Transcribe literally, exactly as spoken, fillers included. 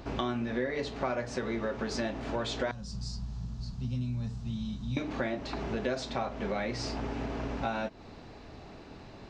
on the various products that we represent for Stratasys. So beginning with the U-Print, the desktop device. Uh,